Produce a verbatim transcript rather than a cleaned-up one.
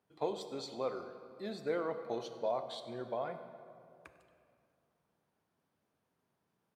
To post this letter, is there a post box nearby?